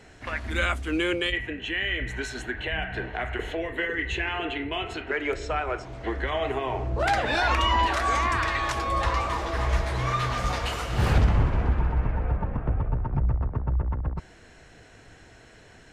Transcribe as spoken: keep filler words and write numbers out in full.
Good afternoon, Nathan James. This is the captain. After four very challenging months of radio silence, we're going home.